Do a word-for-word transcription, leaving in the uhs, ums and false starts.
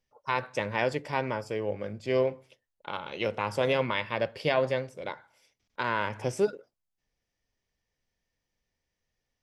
他讲还要去看嘛，所以我们就啊、有打算要买他的票这样子啦。啊，可是